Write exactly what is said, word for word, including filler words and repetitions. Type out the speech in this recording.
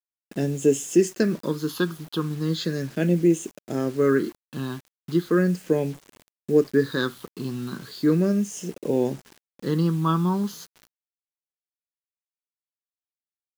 And the system of the sex determination in honeybees are very uh, different from what we have in humans or any mammals.